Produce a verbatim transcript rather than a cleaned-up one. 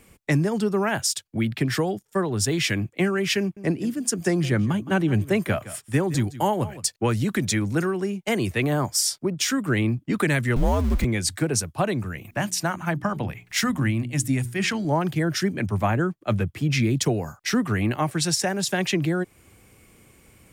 And they'll do the rest. Weed control, fertilization, aeration, and even some things you might not even think of. They'll do all of it, while you can do literally anything else. With TruGreen, you can have your lawn looking as good as a putting green. That's not hyperbole. TruGreen is the official lawn care treatment provider of the P G A Tour. TruGreen offers a satisfaction guarantee.